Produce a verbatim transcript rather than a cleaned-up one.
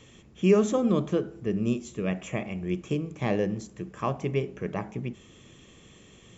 He also noted the needs to attract and retain talents to cultivate productivity